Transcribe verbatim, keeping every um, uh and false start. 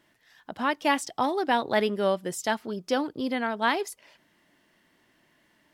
a podcast all about letting go of the stuff we don't need in our lives